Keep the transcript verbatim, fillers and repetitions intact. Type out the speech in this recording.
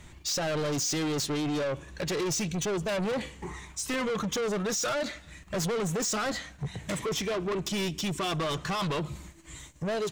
Satellite, Sirius radio. Got your A C controls down here. Steering wheel controls on this side, as well as this side. And of course, you got one key key fob uh, combo. And that is